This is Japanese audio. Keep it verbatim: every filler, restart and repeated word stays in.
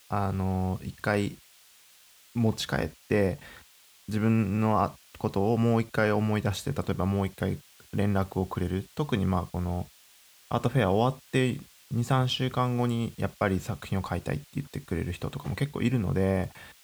あの、一回持ち帰って、自分のあことをもう一回思い出して、例えばもう一回連絡をくれる。特にまあこのアートフェア終わってに、さんしゅうかんごにやっぱり作品を買いたいって言ってくれる人とかも結構いるので、